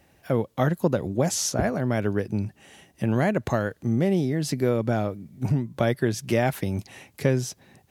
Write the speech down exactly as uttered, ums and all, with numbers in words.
an article that Wes Seiler might have written in Ride Apart many years ago about bikers gaffing, because